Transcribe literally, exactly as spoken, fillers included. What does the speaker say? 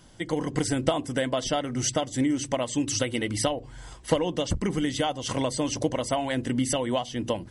O representante da Embaixada dos Estados Unidos para Assuntos da Guiné-Bissau falou das privilegiadas relações de cooperação entre Bissau e Washington.